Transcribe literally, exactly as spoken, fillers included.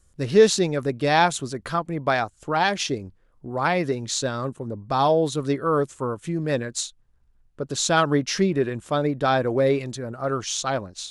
The hissing of the gas was accompanied by a thrashing, writhing sound from the bowels of the earth for a few minutes, but the sound retreated and finally died away into an utter silence.